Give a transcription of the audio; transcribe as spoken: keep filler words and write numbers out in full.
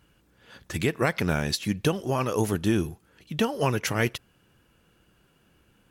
To get recognized, you don't want to overdo. You don't want to try to